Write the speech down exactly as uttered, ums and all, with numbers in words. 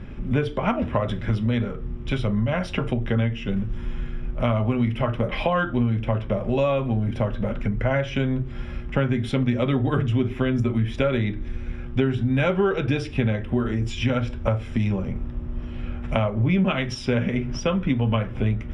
This Bible Project has made a just a masterful connection uh, when we've talked about heart, when we've talked about love, when we've talked about compassion. I'm trying to think of some of the other words with friends that we've studied. There's never a disconnect where it's just a feeling. Uh, we might say, some people might think,